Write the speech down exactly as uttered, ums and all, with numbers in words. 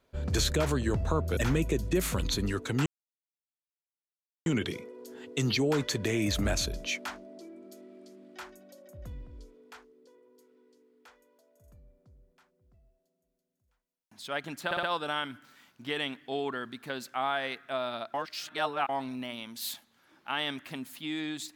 Discover your purpose and make a difference in your community. Enjoy today's message. So I can tell that I'm getting older because I uh, are long names. I am confused